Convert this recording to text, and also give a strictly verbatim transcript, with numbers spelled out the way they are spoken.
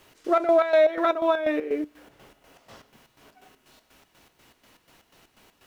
Run away! Run away!